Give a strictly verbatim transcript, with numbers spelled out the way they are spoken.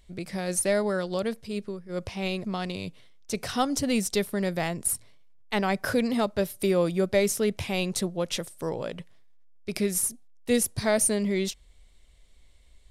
because there were a lot of people who were paying money to come to these different events, and I couldn't help but feel you're basically paying to watch a fraud, because this person who's